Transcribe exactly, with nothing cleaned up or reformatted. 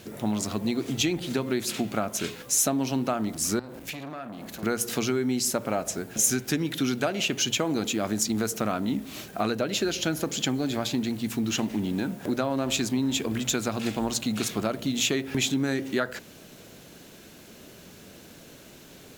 Pomorza Zachodniego i dzięki dobrej współpracy z samorządami, z firmami, które stworzyły miejsca pracy, z tymi, którzy dali się przyciągnąć, a więc inwestorami, ale dali się też często przyciągnąć właśnie dzięki funduszom unijnym, udało nam się zmienić oblicze zachodniopomorskiej gospodarki i dzisiaj myślimy, jak